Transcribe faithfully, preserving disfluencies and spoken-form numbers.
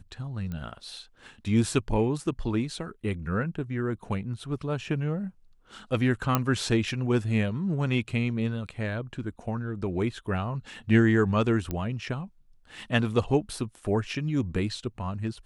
telling us. Do you suppose the police are ignorant of your acquaintance with Lacheneur? Of your conversation with him when he came in a cab to the corner of the waste ground near your mother's wine shop? And of the hopes of fortune you based upon his